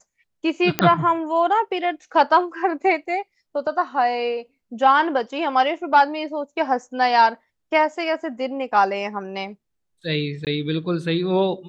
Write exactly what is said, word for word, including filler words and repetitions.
किसी तरह हम वो ना पीरियड्स खत्म कर देते तो होता था हाय जान बची हमारी। फिर बाद में ये सोच के हंसना यार कैसे कैसे दिन निकाले हैं हमने। सही सही, बिल्कुल सही। वो